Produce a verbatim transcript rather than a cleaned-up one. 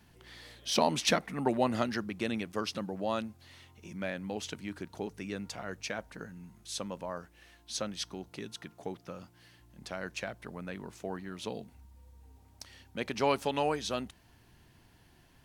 Psalms chapter number one hundred, beginning at verse number one. Amen. Most of you could quote the entire chapter, and some of our Sunday school kids could quote the entire chapter when they were four years old. Make a joyful noise unto